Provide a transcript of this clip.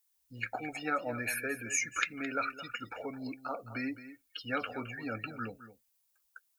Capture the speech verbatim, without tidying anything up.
Il convient en effet de supprimer l'article premier A B qui introduit un doublon.